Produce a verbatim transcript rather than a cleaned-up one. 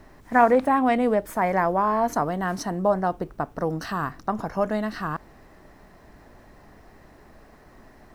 เราได้แจ้งไว้ในเว็บไซต์แล้วว่าสระว่ายน้ำชั้นบนเราปิดปรับปรุงค่ะต้องขอโทษด้วยนะคะ